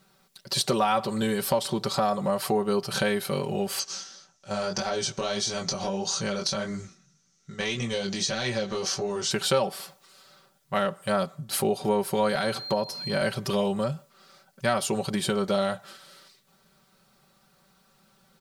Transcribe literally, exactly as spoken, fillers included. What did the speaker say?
het is te laat om nu in vastgoed te gaan, om maar een voorbeeld te geven. Of uh, de huizenprijzen zijn te hoog. Ja, dat zijn meningen die zij hebben voor zichzelf. Maar ja, volg gewoon vooral je eigen pad, je eigen dromen. Ja, sommigen die zullen daar